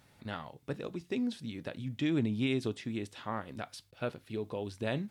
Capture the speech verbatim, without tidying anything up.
now, but there'll be things for you that you do in a year's or two years' time that's perfect for your goals then.